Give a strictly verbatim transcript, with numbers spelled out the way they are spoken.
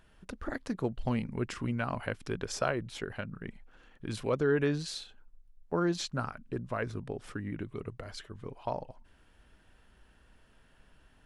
The practical point which we now have to decide, Sir Henry, is whether it is or is not advisable for you to go to Baskerville Hall.